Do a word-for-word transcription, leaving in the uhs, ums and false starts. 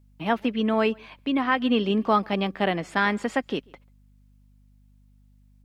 Healthy Pinoy, binahagi ni Lynn ko ang kanyang karanasan sa sakit.